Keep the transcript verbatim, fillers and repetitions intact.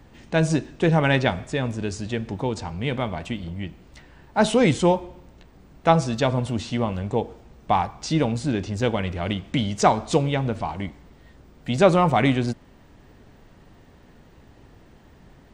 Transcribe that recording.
但是对他们来讲，这样子的时间不够长，没有办法去营运啊。所以说，当时交通处希望能够把基隆市的停车管理条例比照中央的法律，比照中央法律就是。